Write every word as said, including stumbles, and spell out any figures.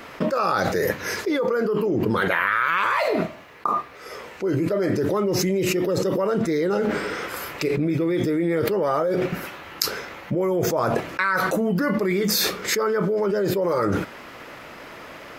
Io prendo tutto, ma dai! Poi giustamente quando finisce questa quarantena, che mi dovete venire a trovare, volevo fare a coup de prix, ci andiamo a mangiare al ristorante.